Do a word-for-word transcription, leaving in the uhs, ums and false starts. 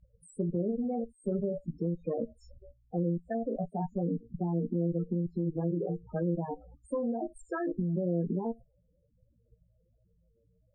subordinate service district. And inside the assessment that you're looking to write as part of that. So let's start there. Let's